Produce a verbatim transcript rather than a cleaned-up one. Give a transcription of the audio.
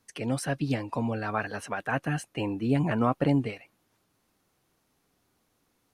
Los que no sabían cómo lavar las batatas tendían a no aprender.